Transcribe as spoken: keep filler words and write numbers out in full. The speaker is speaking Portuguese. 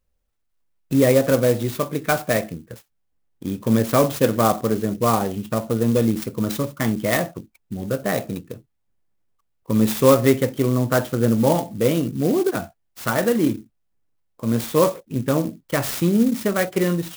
E aí, através disso, aplicar as técnicas. E começar a observar, por exemplo, ah, a gente está fazendo ali, você começou a ficar inquieto, muda a técnica. Começou a ver que aquilo não está te fazendo bom, bem, muda, sai dali. Começou, então, que assim você vai criando